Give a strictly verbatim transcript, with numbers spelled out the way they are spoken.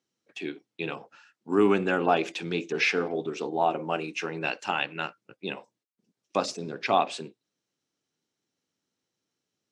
to, you know, ruin their life to make their shareholders a lot of money during that time, not, you know, busting their chops. And